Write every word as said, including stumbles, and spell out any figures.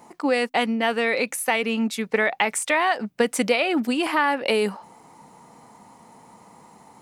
with another exciting Jupiter Extra, but today we have a